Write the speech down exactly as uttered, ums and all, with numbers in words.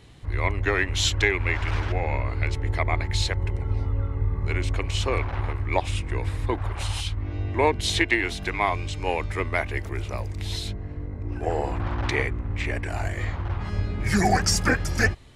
The ongoing stalemate in the war has become unacceptable. There is concern you have lost your focus. Lord Sidious demands more dramatic results. More dead Jedi. You expect victory?